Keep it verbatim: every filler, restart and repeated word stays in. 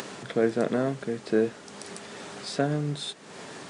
Close that now, go to sounds,